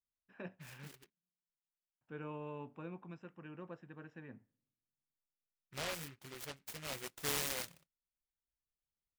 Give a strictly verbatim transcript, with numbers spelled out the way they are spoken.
Pero podemos comenzar por Europa si te parece bien. No, incluso se me hace que